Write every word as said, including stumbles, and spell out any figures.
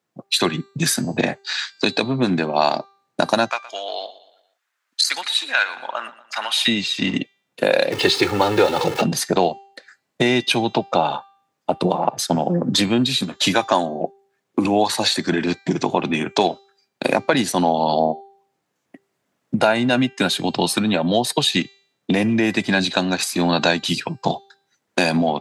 一人ですので、そういった部分ではなかなかこう仕事自体も楽しいし、えー、決して不満ではなかったんですけど、成長とか、あとはその自分自身の飢餓感を潤させてくれるっていうところで言うと、やっぱりそのダイナミックな仕事をするにはもう少し年齢的な時間が必要な大企業と、えー、もう